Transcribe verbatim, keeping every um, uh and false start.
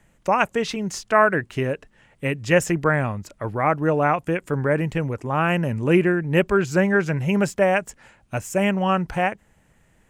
Fly Fishing Starter Kit at Jesse Brown's, a rod reel outfit from Redington with line and leader, nippers, zingers, and hemostats, a San Juan pack,